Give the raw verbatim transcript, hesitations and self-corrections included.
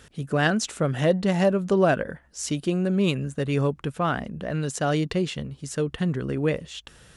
He glanced from head to head of the letter, seeking the means that he hoped to find, and the salutation he so tenderly wished.